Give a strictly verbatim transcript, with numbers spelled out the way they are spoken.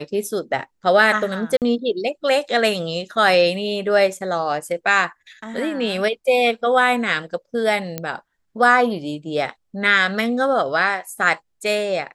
ที่สุดอะเพราะว่าตรงนั้นอ่าฮะมันจะมีหินเล็กๆอะไรอย่างงี้คอยนี่ด้วยชะลอใช่ปะแล้วอ่าฮะทีนี้ไว้ยเจ๊ก็ว่ายน้ำกับเพื่อนแบบว่ายอยู่ดีๆอะน้ำแม่งก็แบบว่าซัดเจ้อะ